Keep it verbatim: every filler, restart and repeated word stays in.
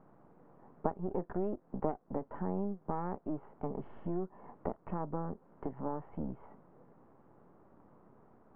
But he agreed that the time bar is an issue that troubled divorcees.